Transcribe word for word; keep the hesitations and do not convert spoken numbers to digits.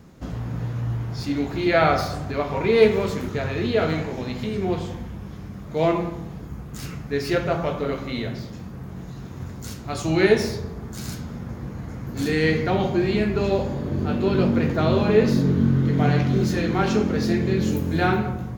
Cirugías de bajo riesgo, cirugías de día, bien como dijimos, con de ciertas patologías. A su vez, le estamos pidiendo a todos los prestadores que para el quince de mayo presenten su plan